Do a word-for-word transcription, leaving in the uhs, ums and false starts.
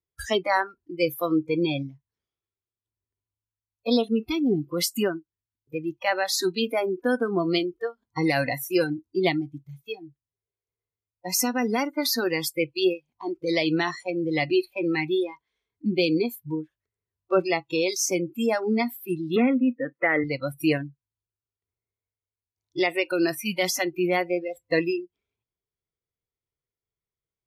Près de Fontenelle. El ermitaño en cuestión dedicaba su vida en todo momento a la oración y la meditación. Pasaba largas horas de pie ante la imagen de la Virgen María de Nefburg, por la que él sentía una filial y total devoción. La reconocida santidad de Bertolín